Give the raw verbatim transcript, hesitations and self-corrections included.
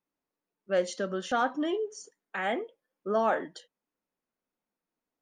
vegetable shortenings, and lard.